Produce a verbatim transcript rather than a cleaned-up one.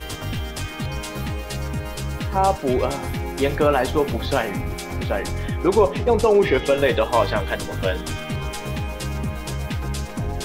它不呃，严格来说不算鱼，不算鱼。如果用动物学分类的话，我想想看怎么分。